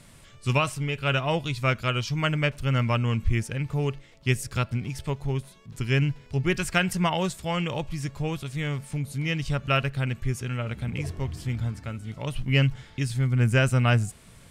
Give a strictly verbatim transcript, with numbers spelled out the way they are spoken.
So war es mir gerade auch. Ich war gerade schon mal in der Map drin, dann war nur ein P S N-Code. Jetzt ist gerade ein Export-Code drin. Probiert das Ganze mal aus, Freunde, ob diese Codes auf jeden Fall funktionieren. Ich habe leider keine P S N und leider keinen Export, deswegen kann ich das Ganze nicht ausprobieren. Ist auf jeden Fall eine sehr, sehr nice